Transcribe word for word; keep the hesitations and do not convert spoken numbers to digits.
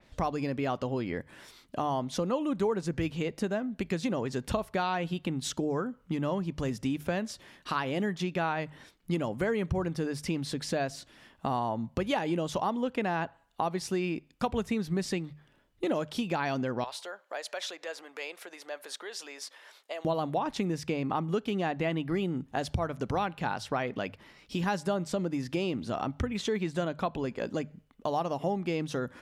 probably going to be out the whole year. Um, so no Lu Dort is a big hit to them because, you know, he's a tough guy. He can score, you know, he plays defense, high energy guy, you know, very important to this team's success. Um, but yeah, you know, so I'm looking at obviously a couple of teams missing, you know, a key guy on their roster, right? Especially Desmond Bane for these Memphis Grizzlies. And while I'm watching this game, I'm looking at Danny Green as part of the broadcast, right? Like he has done some of these games. I'm pretty sure he's done a couple of like a lot of the home games or